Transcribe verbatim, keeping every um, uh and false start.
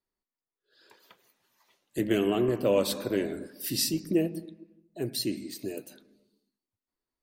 Ik bin lang net ôfskreaun, fysyk net en psykysk net.